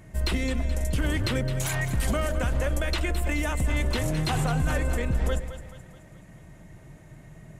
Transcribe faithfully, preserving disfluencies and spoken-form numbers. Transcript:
Keen, three clip, murder them make it stay a secret as a life in prison.